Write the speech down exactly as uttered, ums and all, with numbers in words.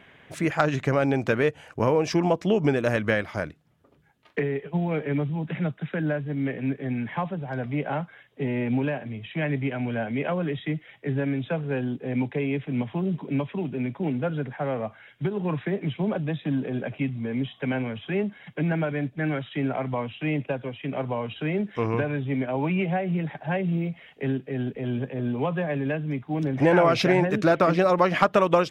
في حاجة كمان ننتبه، وهو شو المطلوب من الأهل بهاي الحالة؟ هو مضبوط، احنا الطفل لازم نحافظ على بيئة ملائمة. شو يعني بيئة ملائمة؟ أول إشي إذا منشغل مكيف المفروض المفروض إن يكون درجة الحرارة بالغرفة مش مهم قديش الأكيد مش ثمانية وعشرين، إنما بين اثنين وعشرين ل أربعة وعشرين ثلاثة وعشرين أربعة وعشرين درجة مئوية. هاي هي هاي هي ال ال ال الوضع اللي لازم يكون اثنين وعشرين ثلاثة وعشرين أربعة وعشرين حتى لو درجة